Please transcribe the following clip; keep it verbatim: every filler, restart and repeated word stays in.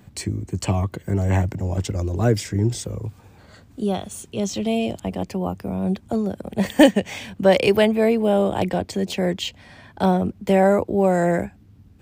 to the talk, and I happened to watch it on the live stream, so... Yes, yesterday I got to walk around alone, but it went very well. I got to the church. Um, there were